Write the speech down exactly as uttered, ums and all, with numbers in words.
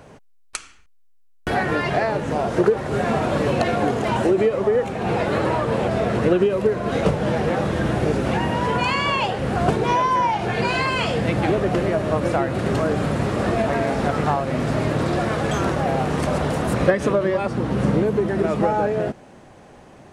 Ass off. Over here. Olivia, over here. Olivia, over here. Thank you. Oh, sorry. Happy holidays. Thanks, Olivia. Last one. Olivia, you're going to smile.